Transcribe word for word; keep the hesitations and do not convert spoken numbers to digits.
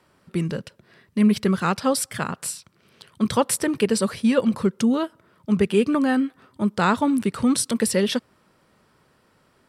verbindet, nämlich dem Rathaus Graz. Und trotzdem geht es auch hier um Kultur, um Begegnungen und darum, wie Kunst und Gesellschaft